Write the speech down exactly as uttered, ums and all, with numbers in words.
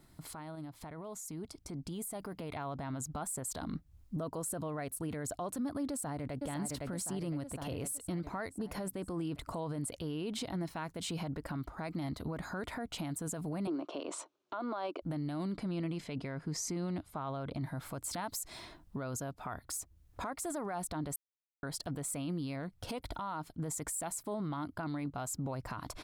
filing a federal suit to desegregate Alabama's bus system. Local civil rights leaders ultimately decided against decided, proceeding decided, with decided, the case, decided, in part decided, because they believed Colvin's age and the fact that she had become pregnant would hurt her chances of winning the case, unlike the known community figure who soon followed in her footsteps, Rosa Parks. Parks' arrest on December first of the same year kicked off the successful Montgomery bus boycott,